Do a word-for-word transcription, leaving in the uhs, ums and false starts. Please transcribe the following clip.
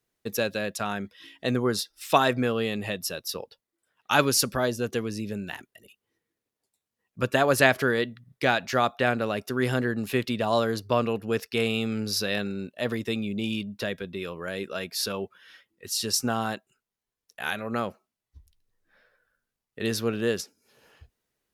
It's at that time, and there was five million headsets sold. I was surprised that there was even that many. But that was after it got dropped down to like three hundred fifty dollars bundled with games and everything you need type of deal, right? Like, so it's just not, I don't know. It is what it is.